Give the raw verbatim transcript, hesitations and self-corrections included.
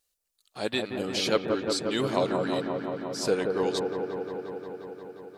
I didn't know shepherds knew how to read, said a girl's